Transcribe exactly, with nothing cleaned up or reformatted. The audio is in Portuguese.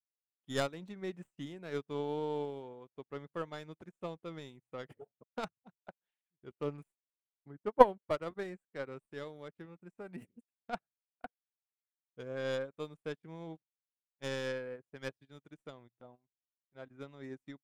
E além de medicina, eu tô, tô pra me formar em nutrição também. Só que eu tô no... Muito bom, parabéns, cara. Você é um ótimo nutricionista. É, tô no sétimo é, semestre de nutrição, então finalizando esse.